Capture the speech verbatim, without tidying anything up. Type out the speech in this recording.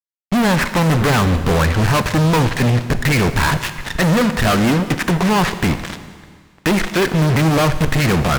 You ask on the brown boy who helps him most in his potato patch, and he'll tell you it's the grosbeaks. They certainly do love potato bugs.